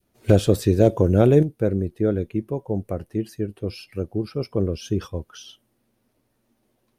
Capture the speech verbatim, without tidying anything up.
La sociedad con Allen permitió al equipo compartir ciertos recursos con los Seahawks.